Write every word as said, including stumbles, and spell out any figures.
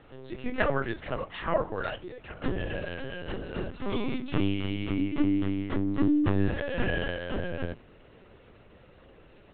So if you got where it's kind of a power chord idea, kind of E, G,